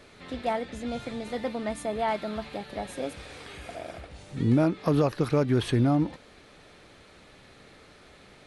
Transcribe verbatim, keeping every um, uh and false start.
ki, gəlib bizim efirimizdə də bu məsələyə aydınlıq gətirəsiniz. Mən Azadlıq Radiosu ilə